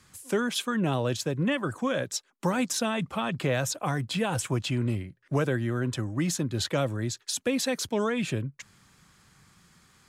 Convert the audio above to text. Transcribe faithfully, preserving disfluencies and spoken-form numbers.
Thirst for knowledge that never quits? Brightside Podcasts are just what you need. Whether you're into recent discoveries, space exploration,